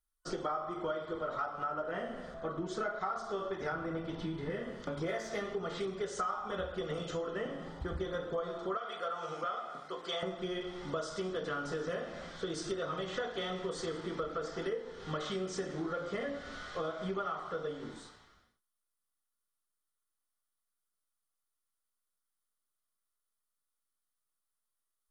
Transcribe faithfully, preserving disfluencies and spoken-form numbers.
इसके बाद भी कॉइल के ऊपर हाथ ना लगाएं। और दूसरा खास तौर पे ध्यान देने की चीज है, गैस कैन को मशीन के साथ में रख के नहीं छोड़ दें, क्योंकि अगर कॉइल थोड़ा भी गर्म होगा तो कैन के बस्टिंग का चांसेस है। तो इसके लिए हमेशा कैन को सेफ्टी पर्पस के लिए मशीन से दूर रखें और इवन आफ्टर द यूज।